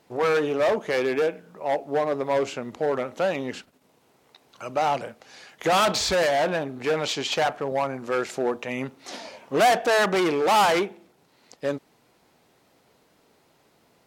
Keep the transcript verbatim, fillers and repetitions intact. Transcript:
where he located it, one of the most important things about it. God said in Genesis chapter one and verse fourteen, "Let there be light," and